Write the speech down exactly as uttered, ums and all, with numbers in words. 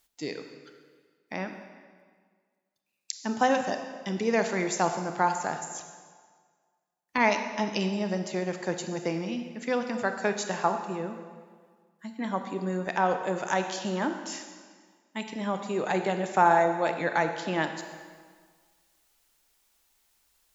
do, right? And play with it and be there for yourself in the process. All right, I'm Amy of Intuitive Coaching with Amy. If you're looking for a coach to help you, I can help you move out of I can't. I can help you identify what your I can't